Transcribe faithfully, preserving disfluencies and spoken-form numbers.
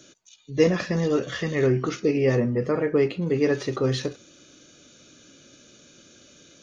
Dena genero ikuspegiaren betaurrekoekin begiratzeko esaten dute.